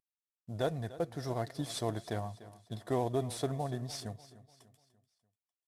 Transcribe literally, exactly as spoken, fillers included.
Dan n'est pas toujours actif sur le terrain, il coordonne seulement les missions.